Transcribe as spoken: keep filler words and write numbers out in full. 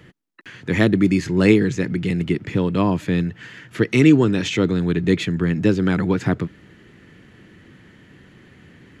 there had to be these layers that began to get peeled off. And for anyone that's struggling with addiction, Brent, it doesn't matter what type of